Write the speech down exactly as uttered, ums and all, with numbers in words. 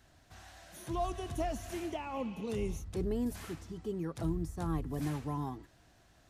Slow the testing down, please. It means critiquing your own side when they're wrong.